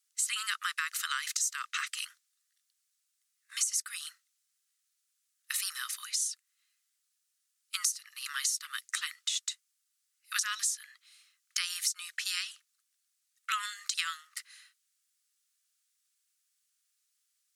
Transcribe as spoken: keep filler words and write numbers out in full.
slinging up my bag for life to start packing. Missus Green? A female voice. Instantly, my stomach clenched. It was Alison, Dave's new P A. Blonde, young.